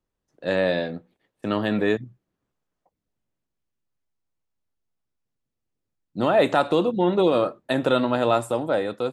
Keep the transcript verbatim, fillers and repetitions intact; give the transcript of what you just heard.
É, se não render. Não é? E tá todo mundo entrando numa relação, velho. Eu tô